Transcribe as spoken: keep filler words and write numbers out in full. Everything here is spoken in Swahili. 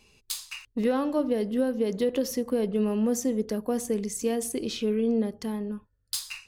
Viwango vya jua vya joto siku ya Jumamosi vitakuwa selisiasi ishirini na tano.